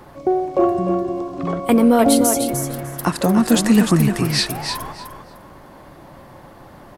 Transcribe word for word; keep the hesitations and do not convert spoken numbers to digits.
An emergency. Αυτόματος τηλεφωνητής.